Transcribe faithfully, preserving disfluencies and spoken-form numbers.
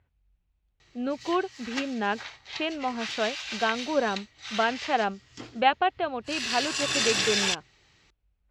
নূপুর, ভীমনাগ, সেন মহাশয়, গাঙ্গুরাম, বাঞ্ছারাম ব্যাপারটা মোটেই ভালো চোখে দেখবেন না।